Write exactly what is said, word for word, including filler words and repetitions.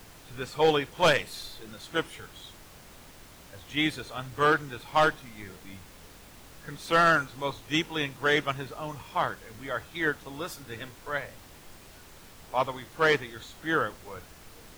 to this holy place in the Scriptures, as Jesus unburdened his heart to you, the concerns most deeply engraved on his own heart, and we are here to listen to him pray. Father, we pray that your Spirit would